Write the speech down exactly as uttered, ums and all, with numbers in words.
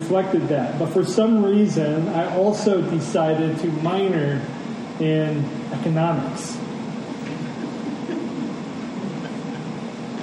reflected that. But for some reason, I also decided to minor in economics.